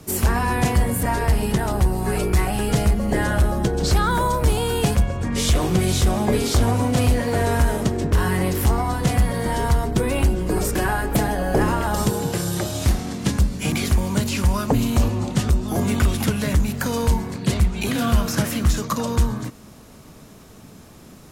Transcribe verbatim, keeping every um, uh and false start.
Hold me close to let me go. In your arms I feel so cold.